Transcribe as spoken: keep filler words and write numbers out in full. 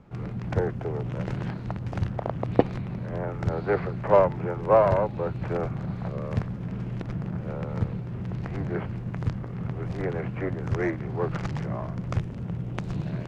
particular things. And uh, different problems involved, but uh, uh, uh, he just, he and his Julian Reed, he works for John.